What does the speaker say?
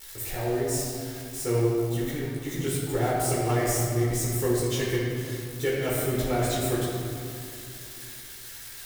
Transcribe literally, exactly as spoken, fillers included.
of calories. So you can you can just grab some rice, maybe some frozen chicken, get enough food to last you for